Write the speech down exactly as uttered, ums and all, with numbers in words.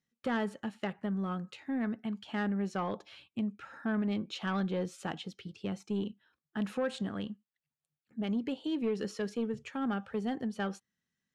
does affect them long term and can result in permanent challenges such as P T S D. Unfortunately, many behaviors associated with trauma present themselves